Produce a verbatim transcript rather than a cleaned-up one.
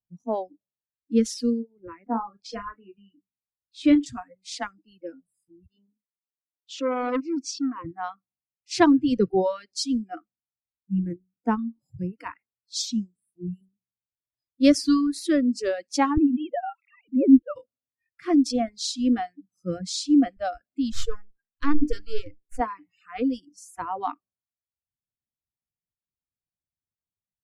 然后耶稣来到加利利，宣传上帝的福音，说日期满了，上帝的国近了，你们当悔改，信福音。耶稣顺着加利利的海边走，看见西门和西门的弟兄安德烈在海里撒网。